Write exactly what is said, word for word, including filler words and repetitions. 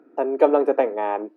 ฉันกำลังจะแต่งงาน